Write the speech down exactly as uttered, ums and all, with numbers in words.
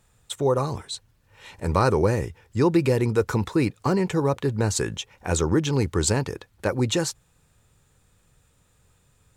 It's four dollars. And by the way, you'll be getting the complete uninterrupted message as originally presented that we just